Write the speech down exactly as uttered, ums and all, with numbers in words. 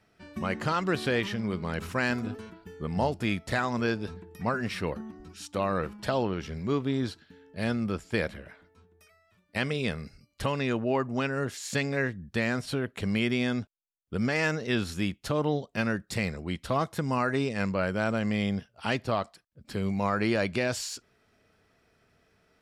My conversation with my friend, the multi-talented Martin Short, star of television, movies, and the theater. Emmy and Tony Award winner, singer, dancer, comedian. The man is the total entertainer. We talked to Marty, and by that I mean I talked to Marty, I guess.